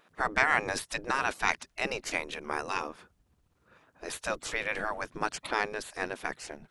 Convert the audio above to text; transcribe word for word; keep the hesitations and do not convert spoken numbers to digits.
Her barrenness did not affect any change in my love. I still treated her with much kindness and affection.